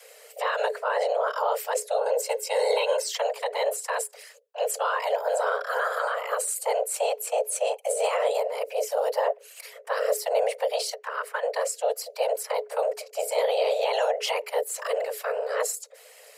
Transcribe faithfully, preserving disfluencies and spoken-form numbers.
wärme quasi nur auf, was du uns jetzt hier längst schon kredenzt hast. Und zwar in unserer allerersten C C C-Serien-Episode. Da hast du nämlich berichtet davon, dass du zu dem Zeitpunkt die Serie Yellow Jackets angefangen hast.